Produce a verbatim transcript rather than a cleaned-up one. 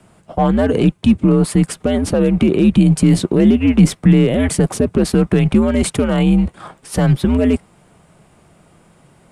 Honor eighty Pro six point seven eight inches O L E D display and success ratio twenty-one is to nine. Samsung Galaxy